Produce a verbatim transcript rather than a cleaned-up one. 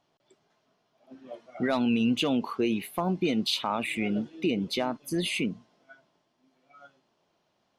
让民众可以方便查询店家资讯